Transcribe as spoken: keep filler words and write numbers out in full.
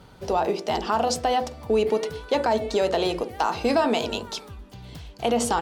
Tuo yhteen harrastajat, huiput ja kaikki, joita liikuttaa hyvä meininki. Edessä on